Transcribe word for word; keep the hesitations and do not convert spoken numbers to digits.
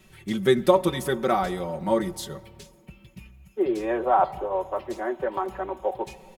Il ventotto di febbraio, Maurizio. Sì, esatto, praticamente mancano poco,